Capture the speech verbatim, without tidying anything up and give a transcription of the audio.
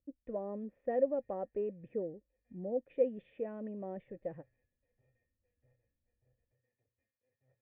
ತ್ವಾಂ ಸರ್ವಪಾಪೇಭ್ಯೋ ಮೋಕ್ಷಯಿಷ್ಯಾಮಿ ಮಾ ಶುಚಃ.